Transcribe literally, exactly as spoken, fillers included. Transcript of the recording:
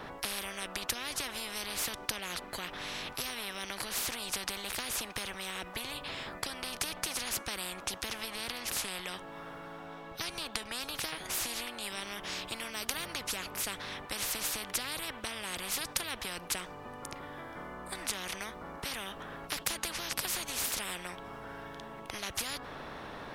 erano abituati a vivere sotto l'acqua e avevano costruito delle case impermeabili con dei tetti trasparenti per vedere il cielo. Ogni domenica si riunivano in una grande piazza per festeggiare e ballare sotto la pioggia. Un giorno, però, accade qualcosa di strano. La pioggia